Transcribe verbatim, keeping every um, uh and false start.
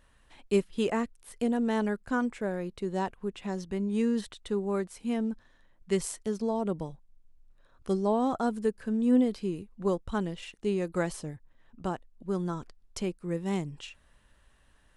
If he acts in a manner contrary to that which has been used towards him, this is laudable. The law of the community will punish the aggressor, but will not take revenge.